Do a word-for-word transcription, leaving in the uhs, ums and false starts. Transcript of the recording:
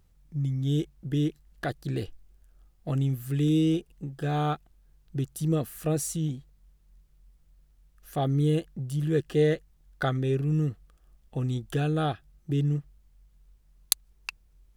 ninge be kakile. Oni vle ga betima fransi famie dilueke Kamerunu oni gala benu.